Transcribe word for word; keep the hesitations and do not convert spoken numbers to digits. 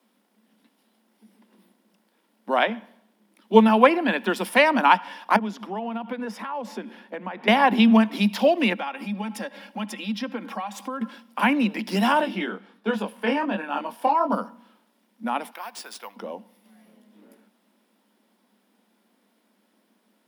Right? Well, now, wait a minute. There's a famine. I, I was growing up in this house, and, and my dad, he went. He told me about it. He went to, went to Egypt and prospered. I need to get out of here. There's a famine, and I'm a farmer. Not if God says don't go.